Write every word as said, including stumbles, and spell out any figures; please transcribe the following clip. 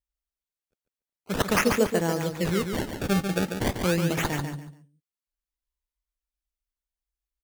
Els cossos laterals afegits són coberts per un vessant.